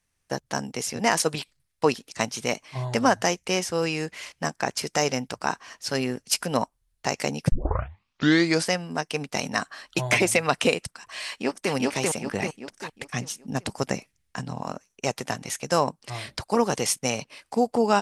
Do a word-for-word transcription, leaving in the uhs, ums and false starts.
だったんですよね。遊びっぽい感じで。で、まああ大抵そういうなんか中大連とかそういう地区の大会に行く予選負けみたいな、あ、いっかい戦負けとか、よくてもにかい戦ぐらいとかって感じなとこで、あの、やってたんですけど、はい。ところがですね、高校が